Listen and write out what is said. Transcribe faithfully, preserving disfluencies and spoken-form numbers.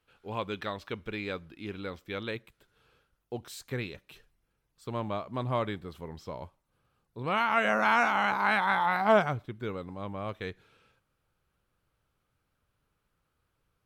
och hade ganska bred irländsk dialekt och skrek. Så man, bara, man hörde inte ens vad de sa. Och så bara, typ det var man bara, okej. Okay.